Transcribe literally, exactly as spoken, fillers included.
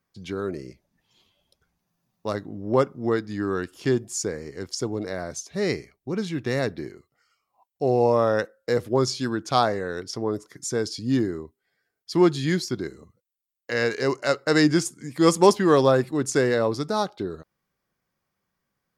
journey, like what would your kids say if someone asked, hey, what does your dad do? Or if once you retire, someone says to you, so what did you used to do? And it, I mean, just because most people are like, would say I was a doctor.